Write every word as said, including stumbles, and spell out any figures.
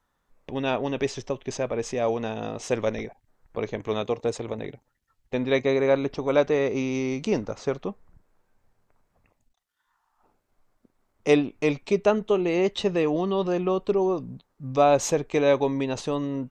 Una, una pastry stout que sea parecida a una selva negra, por ejemplo, una torta de selva negra. Tendría que agregarle chocolate y guinda, ¿cierto? El, el qué tanto le eche de uno o del otro va a hacer que la combinación